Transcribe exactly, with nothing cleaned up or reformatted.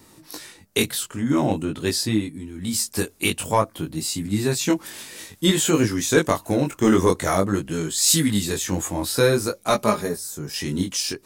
excluant de dresser une liste étroite des civilisations, il se réjouissait par contre que le vocable de civilisation française apparaisse chez Nietzsche